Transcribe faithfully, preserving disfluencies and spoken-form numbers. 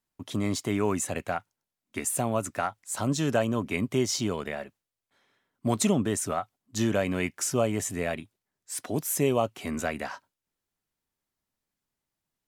を記念して用意された月産わずかさんじゅうだいの限定仕様である。もちろんベースは従来の エックスワイエス であり、スポーツ性は健在だ。